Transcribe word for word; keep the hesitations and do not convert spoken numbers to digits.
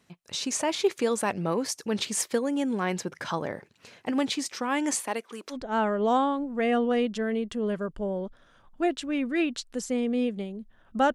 She says she feels that most when she's filling in lines with color and when she's drawing aesthetically. Our long railway journey to Liverpool, which we reached the same evening, but